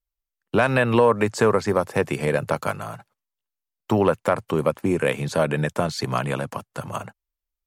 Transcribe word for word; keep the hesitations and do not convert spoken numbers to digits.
Lännen lordit seurasivat heti heidän takanaan. Tuulet tarttuivat viireihin saaden ne tanssimaan ja lepottamaan.